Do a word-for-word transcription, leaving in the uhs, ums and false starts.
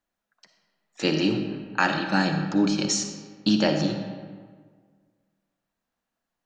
Feliu arriba a Empúries i d'allí